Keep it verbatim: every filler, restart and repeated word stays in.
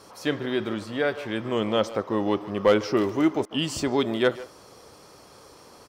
Всем привет, друзья! Очередной наш такой вот небольшой выпуск. И сегодня я